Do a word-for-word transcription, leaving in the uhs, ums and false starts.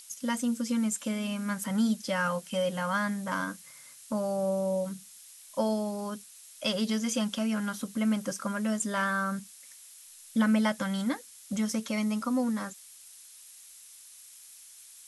las infusiones que de manzanilla o que de lavanda o, o eh, ellos decían que había unos suplementos como lo es la, la melatonina. Yo sé que venden como unas